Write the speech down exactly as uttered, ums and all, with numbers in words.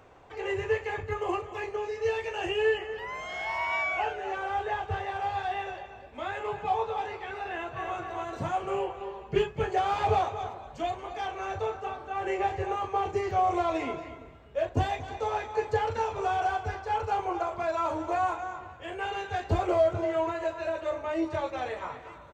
ਕਹਿੰਦੇ ਕੈਪਟਨ ਹੁਣ ਤੈਨੂੰ ਦੀ ਦਿਆ ਕਿ ਨਹੀਂ ਉਹ ਨਜ਼ਾਰਾ ਲਿਆਤਾ ਯਾਰ ਮੈਂ ਇਹਨੂੰ ਬਹੁਤ ਵਾਰੀ ਕਹਿੰਦਾ ਰਿਹਾ ਭਗਵੰਤ ਮਾਨ ਸਾਹਿਬ ਨੂੰ ਵੀ ਪੰਜਾਬ ਜੁਰਮ ਕਰਨਾ ਤੋਂ ਦਬਦਾ ਨਹੀਂਗਾ ਜਿੰਨਾ ਮਰਜ਼ੀ ਜ਼ੋਰ ਲਾ ਲਈ ਇੱਥੇ ਇੱਕ ਤੋਂ ਇੱਕ ਚੜ੍ਹਦਾ ਬੁਲਾਰਾ ਤੇ ਚੜ੍ਹਦਾ ਮੁੰਡਾ ਪੈਦਾ ਹੋਊਗਾ ਇਹਨਾਂ ਨੇ ਤਾਂ ਇੱਥੋਂ ਲੋਟ ਨਹੀਂ ਆਉਣਾ ਜੇ ਤੇਰਾ ਜੁਰਮ ਹੀ ਚੱਲਦਾ ਰਿਹਾ।